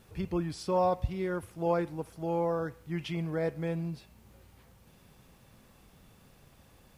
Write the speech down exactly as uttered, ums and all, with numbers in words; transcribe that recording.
people you saw up here, Floyd LaFleur, Eugene Redmond.